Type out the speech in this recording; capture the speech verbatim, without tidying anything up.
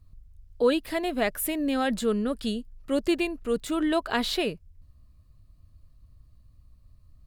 ওইখানে ভ্যাকসিন নেওয়ার জন্য কি প্রতিদিন প্রচুর লোক আসে?